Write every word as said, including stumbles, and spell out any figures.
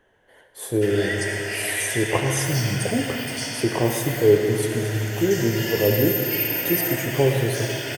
Ce ce principe du couple, ce principe, heu, d'exclusivité, de vivre à deux, qu'est-ce que tu penses de ça?